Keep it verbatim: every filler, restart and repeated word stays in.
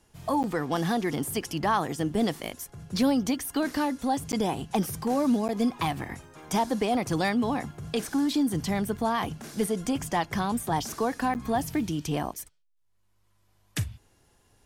Over one hundred sixty dollars in benefits. Join Dick's Scorecard Plus today and score more than ever. Tap the banner to learn more. Exclusions and terms apply. Visit dix dot com slash scorecard plus for details.